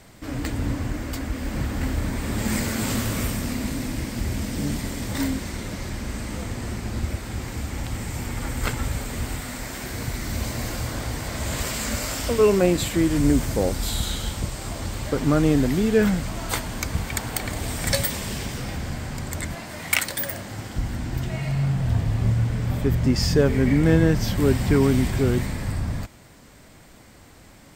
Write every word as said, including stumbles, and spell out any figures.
A little Main Street in New Paltz. Put money in the meter. fifty-seven minutes, we're doing good.